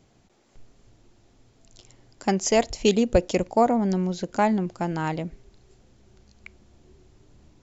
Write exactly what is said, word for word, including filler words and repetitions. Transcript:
концерт филиппа киркорова на музыкальном канале